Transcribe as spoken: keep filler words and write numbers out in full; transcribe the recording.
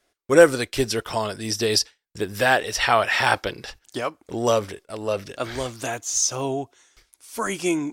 whatever the kids are calling it these days, that that is how it happened. Yep. Loved it. I loved it. I love that so freaking